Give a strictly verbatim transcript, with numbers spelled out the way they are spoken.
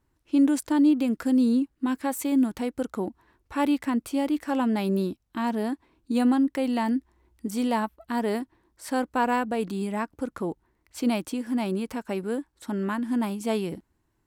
हिन्दुस्तानी देंखोनि माखासे नुथायफोरखौ फारिखान्थियारि खालामनायनि आरो यमन कल्याण, जिलाफ आरो सरपाड़ा बायदि रागफोरखौ सिनायथि होनायनि थाखायबो सन्मान होनाय जायो।